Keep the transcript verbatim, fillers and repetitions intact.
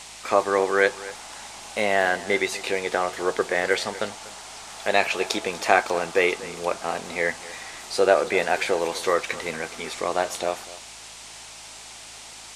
cover over it and maybe securing it down with a rubber band or something, and actually keeping tackle and bait and whatnot in here. So that would be an extra little storage container I can use for all that stuff.